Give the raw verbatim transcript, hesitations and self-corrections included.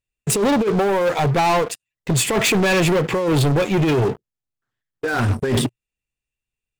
It's a little bit more about Construction Management Pros and what you do. Yeah, thank you.